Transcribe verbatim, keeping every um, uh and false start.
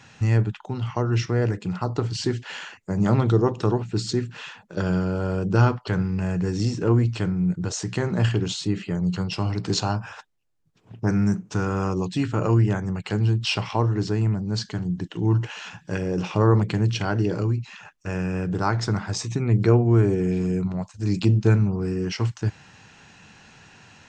إن هي بتكون حر شوية، لكن حتى في الصيف يعني أنا جربت أروح في الصيف. آه دهب كان لذيذ قوي، كان بس كان آخر الصيف يعني كان شهر تسعة. كانت آه، لطيفة قوي يعني، ما كانتش حر زي ما الناس كانت بتقول. آه، الحرارة ما كانتش عالية قوي. آه، بالعكس أنا حسيت إن الجو معتدل جدا، وشفت